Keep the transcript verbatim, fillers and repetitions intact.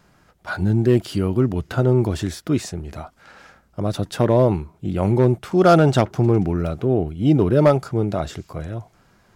봤는데 기억을 못하는 것일 수도 있습니다. 아마 저처럼 이 영건이라는 작품을 몰라도 이 노래만큼은 다 아실 거예요.